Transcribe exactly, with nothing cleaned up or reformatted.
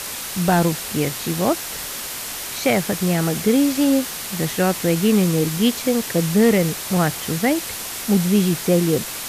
баровският живот. Шефът няма грижи, защото един енергичен, кадърен млад човек му движи целият